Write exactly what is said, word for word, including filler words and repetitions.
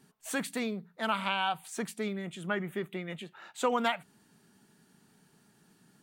sixteen and a half, sixteen inches, maybe fifteen inches. So when that